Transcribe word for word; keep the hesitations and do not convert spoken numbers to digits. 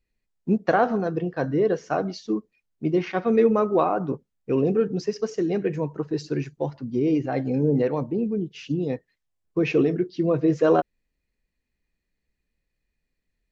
entravam na brincadeira, sabe? Isso me deixava meio magoado. Eu lembro, não sei se você lembra de uma professora de português, a Ayane, era uma bem bonitinha. Poxa, eu lembro que uma vez ela